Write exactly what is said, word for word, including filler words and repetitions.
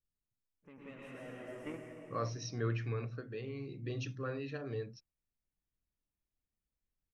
Tem pensado assim? Nossa, esse meu último ano foi bem, bem de planejamento.